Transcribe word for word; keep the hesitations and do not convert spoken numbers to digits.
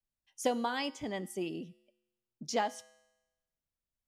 So my tendency, just